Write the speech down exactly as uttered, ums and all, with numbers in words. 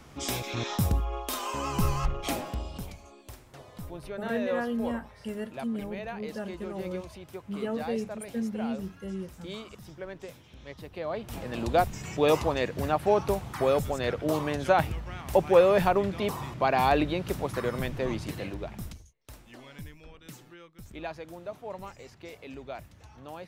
Funciona de dos formas. La primera es que yo llegue a un sitio que ya está registrado y simplemente me chequeo ahí en el lugar. Puedo poner una foto, puedo poner un mensaje o puedo dejar un tip para alguien que posteriormente visite el lugar. Y la segunda forma es que el lugar no es